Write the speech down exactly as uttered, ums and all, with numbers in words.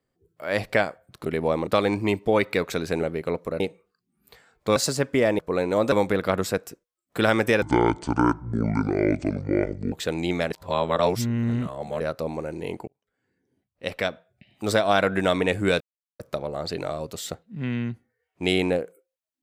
ehkä ylivoima. Tämä oli nyt niin poikkeuksellisen viikonloppuna. Niin tuossa se pieni niin on tämä pilkahdus, että kyllähän me tiedetään, että Red Bullin auton vahvuuksia on nimeltä havaraus mm. ja tommonen niinku ehkä no se aerodynaaminen hyöty tavallaan siinä autossa. Mm. Niin